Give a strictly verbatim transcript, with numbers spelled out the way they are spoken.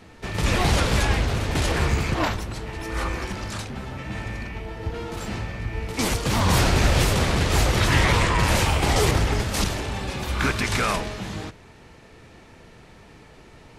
Good to go.